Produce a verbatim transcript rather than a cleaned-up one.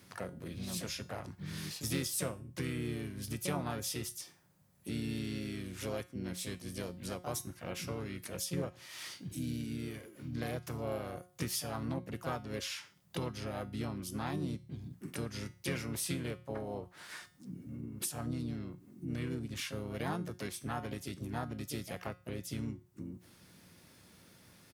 как бы ну, все шикарно. Здесь все, ты взлетел, надо сесть. И желательно все это сделать безопасно, хорошо и красиво. И для этого ты все равно прикладываешь тот же объем знаний, тот же, те же усилия по сравнению наивыгоднейшего варианта, то есть надо лететь, не надо лететь, а как полетим,